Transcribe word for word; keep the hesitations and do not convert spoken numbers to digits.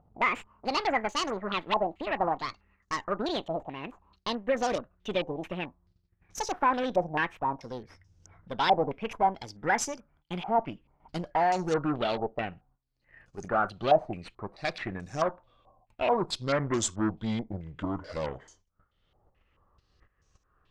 Thus, the members of the family who have reverent fear of the Lord God are obedient to his commands and devoted to their duties to him. Such a family does not stand to lose. The Bible depicts them as blessed and happy, and all will be well with them. With God's blessings, protection, and help, all its members will be in good health.